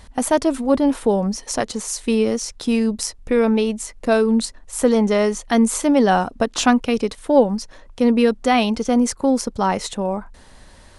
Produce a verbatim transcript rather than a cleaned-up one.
A set of wooden forms such as spheres, cubes, pyramids, cones, cylinders, and similar but truncated forms can be obtained at any school supply store.